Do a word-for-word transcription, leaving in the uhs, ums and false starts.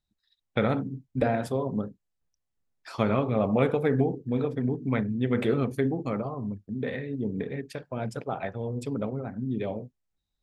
Hồi đó đa số mình, hồi đó là mới có Facebook, mới có Facebook mình, nhưng mà kiểu là Facebook hồi đó mình cũng để dùng để chat qua chat lại thôi chứ mình đâu có làm cái gì đâu.